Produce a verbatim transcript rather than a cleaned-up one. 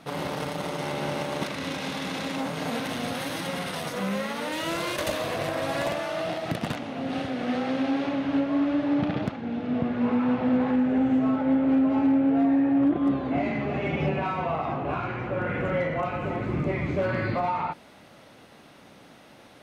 thirty-five.